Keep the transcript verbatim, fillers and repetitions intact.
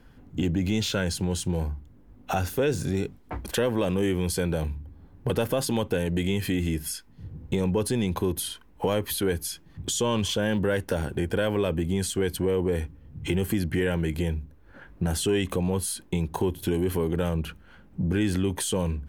e begin shine small small. At first, the traveler no even send am, but after small time, e begin feel heat. E unbutton im coat, wipe sweat. Sun shine brighter, the traveler begin sweat well well. E no fit bear am again. Na so e comot im coat to the way for ground. Breeze look sun,